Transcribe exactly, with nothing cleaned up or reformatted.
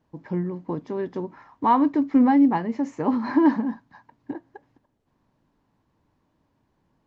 뭐 별로 뭐 어쩌고저쩌고 뭐 아무튼 불만이 많으셨어.